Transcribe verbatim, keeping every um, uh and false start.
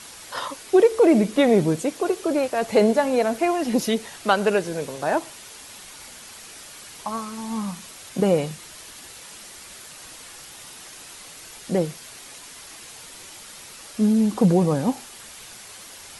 꾸리꾸리 느낌이 뭐지? 꾸리꾸리가 된장이랑 새우젓이 만들어주는 건가요? 아, 네, 네. 음, 그 뭐예요?